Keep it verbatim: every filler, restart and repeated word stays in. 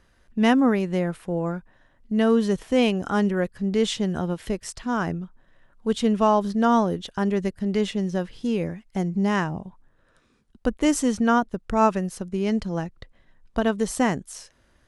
Memory, therefore, knows a thing under a condition of a fixed time, which involves knowledge under the conditions of here and now. But this is not the province of the intellect, but of the sense.